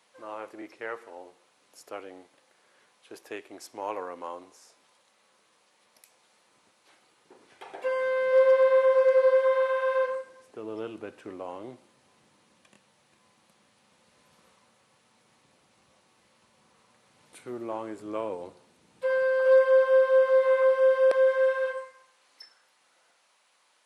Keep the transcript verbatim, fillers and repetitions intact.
Now I have to be careful, starting just taking smaller amounts. Still a little bit too long. Too long is low.